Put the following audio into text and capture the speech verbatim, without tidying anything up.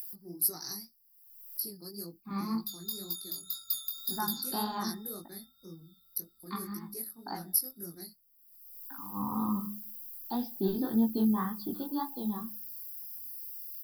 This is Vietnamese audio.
hù dọa ấy. Phim có nhiều À, có nhiều kiểu tình Giang tiết không scare. đoán được ấy. Ừ, kiểu có À, nhiều tình tiết không vậy. đoán trước được ấy. Ồ. Ê, ví dụ như phim nào chị thích nhất phim nào?